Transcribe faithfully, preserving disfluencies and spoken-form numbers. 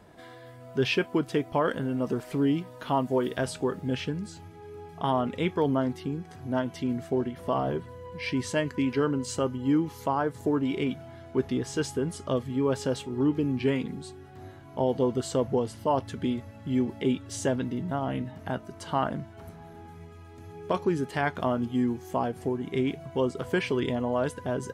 The ship would take part in another three convoy escort missions. On April nineteenth, nineteen forty-five, she sank the German sub U five forty-eight with the assistance of U S S Reuben James, although the sub was thought to be U eight seventy-nine at the time. Buckley's attack on U five forty-eight was officially analyzed as